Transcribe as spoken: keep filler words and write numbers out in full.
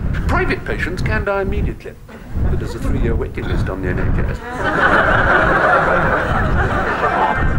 Private patients can die immediately, but there's a three-year waiting list on the N H S.